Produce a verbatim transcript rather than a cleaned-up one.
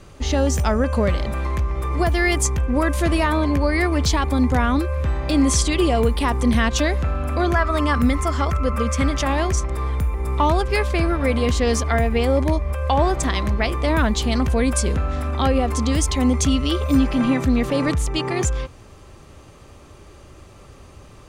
shows are recorded. Whether it's Word for the Island Warrior with Chaplain Brown, In the Studio with Captain Hatcher, or Leveling Up Mental Health with Lieutenant Giles, all of your favorite radio shows are available all the time right there on Channel forty-two. All you have to do is turn the T V and you can hear from your favorite speakers